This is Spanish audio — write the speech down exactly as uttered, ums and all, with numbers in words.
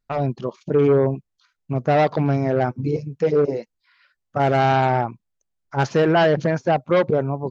adentro frío, no estaba como en el ambiente para hacer la defensa propia, ¿no?